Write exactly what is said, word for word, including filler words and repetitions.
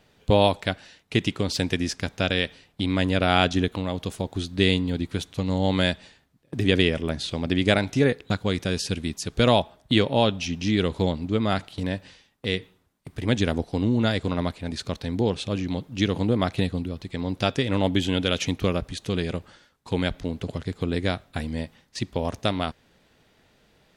poca, che ti consente di scattare in maniera agile con un autofocus degno di questo nome. Devi averla, insomma, devi garantire la qualità del servizio. Però io oggi giro con due macchine e prima giravo con una e con una macchina di scorta in borsa, oggi mo- giro con due macchine e con due ottiche montate e non ho bisogno della cintura da pistolero come appunto qualche collega, ahimè, si porta, ma